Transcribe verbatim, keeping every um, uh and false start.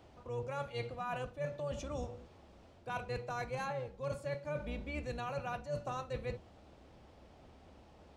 Programme एक बार फिर तो शुरू कर दिता गया है। गुरसिख बीबी दे नाल राजस्थान दे विच